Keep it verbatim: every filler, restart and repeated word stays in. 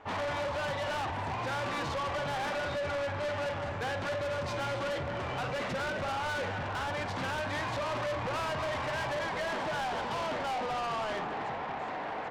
Danny Sovereign ahead a little bit, then with the snow break as they turn behind, and it's Danny Sovereign. Bradley, can he get there on the line?